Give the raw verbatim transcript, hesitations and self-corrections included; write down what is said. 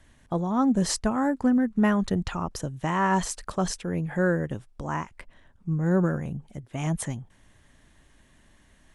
Along the star-glimmered mountain tops, a vast clustering herd of black, murmuring, advancing.